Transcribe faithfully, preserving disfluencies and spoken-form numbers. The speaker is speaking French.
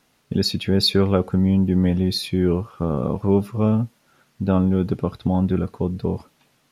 Il est situé sur la commune de Meilly-sur-Rouvre, dans le département de la Côte-d'Or.